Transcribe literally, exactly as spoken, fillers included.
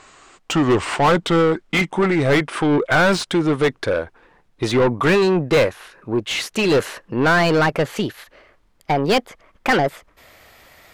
To the fighter, equally hateful as to the victor, is your grinning death, which stealeth nigh like a thief, and yet cometh